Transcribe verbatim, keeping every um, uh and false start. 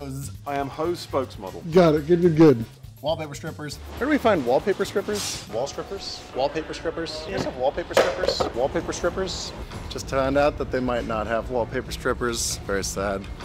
I am Hose spokesmodel. Got it. Good, good, good. Wallpaper strippers. Where do we find wallpaper strippers? Wall strippers? Wallpaper strippers? You guys have wallpaper strippers? Wallpaper strippers? Just found out that they might not have wallpaper strippers. Very sad.